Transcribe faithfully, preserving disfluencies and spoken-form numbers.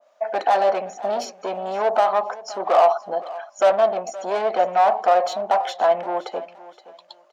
wird allerdings nicht dem Neobarock zugeordnet, sondern dem Stil der norddeutschen Backsteingotik.